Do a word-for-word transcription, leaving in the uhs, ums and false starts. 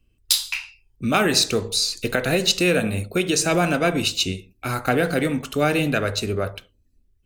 Maristops ekataho ekiterane kwegyesa abaana b'abaishiki aha kabi akari omu kutwara enda bakiri bato.